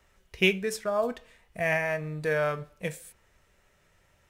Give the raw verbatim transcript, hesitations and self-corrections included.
take this route. And uh, if